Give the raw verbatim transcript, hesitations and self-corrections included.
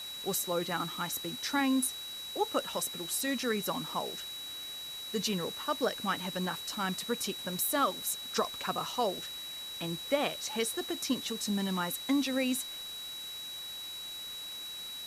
or slow down high-speed trains, or put hospital surgeries on hold. The general public might have enough time to protect themselves, drop, cover, hold, and that has the potential to minimise injuries